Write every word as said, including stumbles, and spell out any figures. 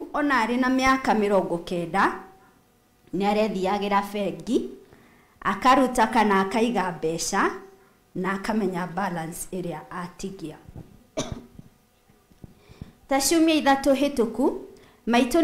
ona ari na miaka mirongo kenda ni arethiagira bengi akaruta kana akaiga mbeca na akamenya balance iria atigia. Ta ciumia ithatu hituku maitũ